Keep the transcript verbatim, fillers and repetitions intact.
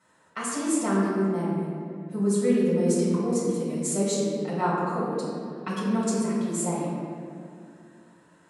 As to his standing with Mary, who was really the most important figure socially about the court, I could not exactly say.